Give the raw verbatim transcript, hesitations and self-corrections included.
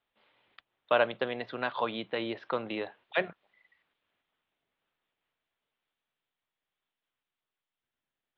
Para mí también es una joyita ahí escondida. Bueno,